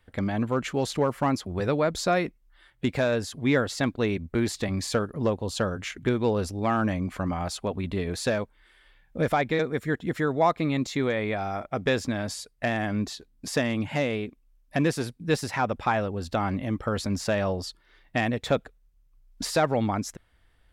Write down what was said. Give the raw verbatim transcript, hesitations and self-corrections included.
recommend virtual storefronts with a website because we are simply boosting ser- local search. Google is learning from us what we do. So if I go, if you're if you're walking into a uh, a business and saying, hey, and this is this is how the pilot was done, in-person sales, and it took several months.